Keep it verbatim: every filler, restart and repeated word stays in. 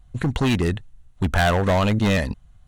Completed, we paddled on again.